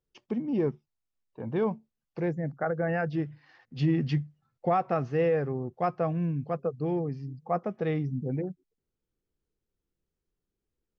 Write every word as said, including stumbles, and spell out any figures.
primeiro, entendeu? Por exemplo, o cara ganhar de, de, de quatro a zero, quatro a um, quatro a dois, quatro a três, entendeu?